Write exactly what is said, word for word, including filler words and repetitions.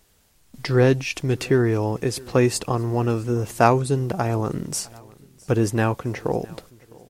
Dredged material is placed on one of the Thousand Islands, but is now controlled.